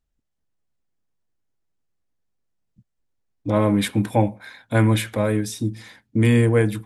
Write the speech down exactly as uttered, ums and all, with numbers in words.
Non, non, mais je comprends. Ouais, moi, je suis pareil aussi. Mais ouais, du coup,